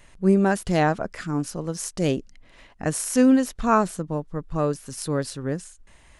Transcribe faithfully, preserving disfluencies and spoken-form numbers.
We must have a council of state as soon as possible, proposed the sorceress.